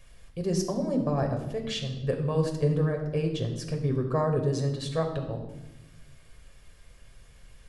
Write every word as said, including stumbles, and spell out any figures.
It is only by a fiction that most indirect agents can be regarded as indestructible.